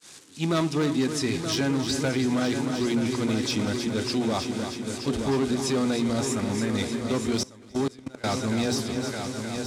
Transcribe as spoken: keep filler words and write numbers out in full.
Imam dvoje djece, ženu stariju majku koju niko neće imati da čuva. Od porodice ona ima samo mene. Dobio sam poziv na radnom mjestu.